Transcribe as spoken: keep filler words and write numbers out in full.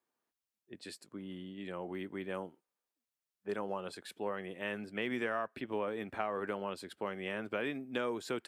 it just we you know we we don't they don't want us exploring the ends. Maybe there are people in power who don't want us exploring the ends, but I didn't know so